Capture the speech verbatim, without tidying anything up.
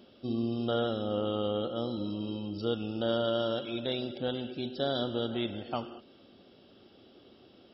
إنا أنزلنا إليك الكتاب بالحق